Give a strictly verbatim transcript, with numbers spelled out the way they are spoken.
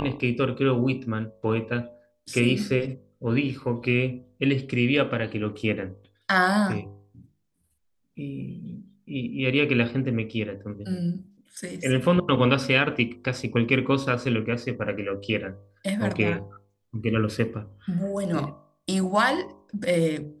un escritor, creo Whitman, poeta, que Sí. dice o dijo que él escribía para que lo quieran. Ah, Eh, y, y- y haría que la gente me quiera también. mm, sí, En el sí. fondo, uno cuando hace arte y casi cualquier cosa hace lo que hace para que lo quieran, Es verdad. aunque, aunque no lo sepa. Eh, Bueno, igual, eh,